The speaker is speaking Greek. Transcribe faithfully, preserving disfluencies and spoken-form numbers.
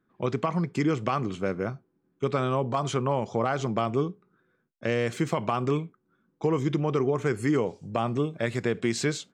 ότι υπάρχουν κυρίως bundles βέβαια. Και όταν εννοώ bundles εννοώ Horizon Bundle, FIFA Bundle, Call of Duty Modern Warfare δύο Bundle έρχεται επίσης.